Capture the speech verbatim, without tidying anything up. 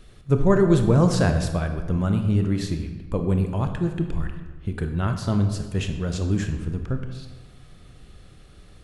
The porter was well satisfied with the money he had received, but when he ought to have departed, he could not summon sufficient resolution for the purpose.